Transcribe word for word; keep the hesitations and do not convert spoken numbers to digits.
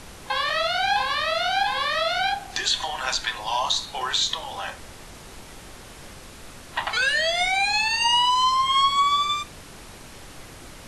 This phone has been lost or is stolen.